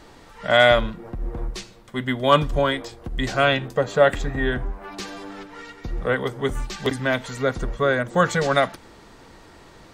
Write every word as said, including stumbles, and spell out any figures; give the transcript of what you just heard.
Um, we'd be one point behind Başakşehir, right, with, with, with these matches left to play. Unfortunately, we're not